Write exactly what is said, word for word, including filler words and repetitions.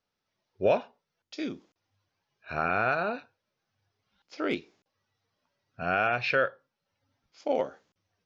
Wa, two. Ha, three. Asher, four.